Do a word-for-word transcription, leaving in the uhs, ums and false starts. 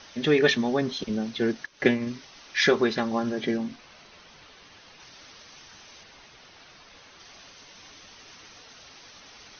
研究一个什么问题呢？就是跟社会相关的这种。